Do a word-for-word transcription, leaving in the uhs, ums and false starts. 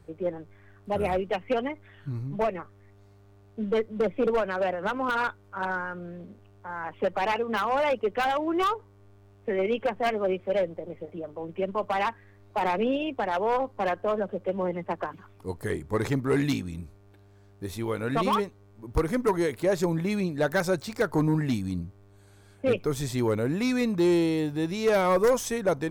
si tienen varias claro. habitaciones, uh-huh. bueno, de, decir, bueno, a ver, vamos a, a, a separar una hora y que cada uno se dedique a hacer algo diferente en ese tiempo, un tiempo para para mí, para vos, para todos los que estemos en esta casa. Ok, por ejemplo, el living. Decir, bueno, el ¿Cómo? living, por ejemplo, que, que haya un living, la casa chica con un living. Sí. Entonces, sí, bueno, el living de, de día doce, la,